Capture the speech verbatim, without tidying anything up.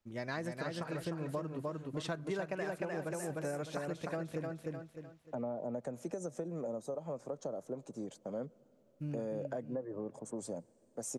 يعني عايزك يعني ترشح لي فيلم برضه برضه مش هدي لك انا افلام وبس، ترشح لي كمان فيلم. فيلم انا انا كان في كذا فيلم. انا بصراحه ما اتفرجتش على افلام كتير، تمام، آه اجنبي بالخصوص يعني، بس